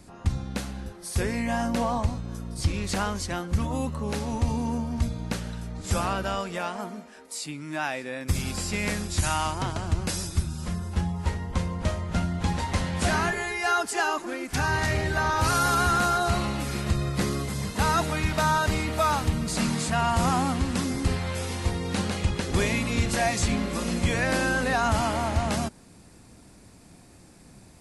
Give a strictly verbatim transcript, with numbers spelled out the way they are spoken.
虽然我饥肠想入骨，抓到羊，亲爱的你先尝。家人要嫁回太郎，他会把你放心上，为你摘星逢月亮。